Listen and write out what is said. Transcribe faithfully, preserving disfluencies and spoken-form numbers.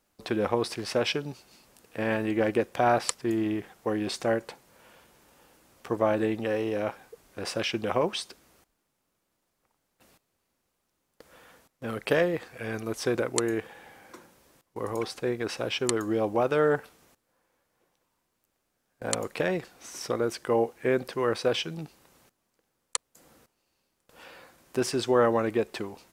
to the hosting session, and you gotta get past the where you start providing a, uh, a session to host. Okay, and let's say that we we're hosting a session with real weather. Okay, so let's go into our session. This is where I want to get to.